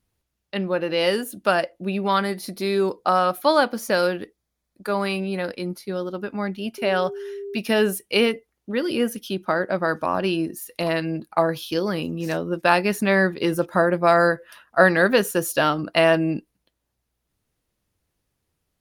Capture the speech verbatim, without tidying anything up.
and what it is, but we wanted to do a full episode going, you know, into a little bit more detail because it really is a key part of our bodies and our healing. You know, the vagus nerve is a part of our, our nervous system, and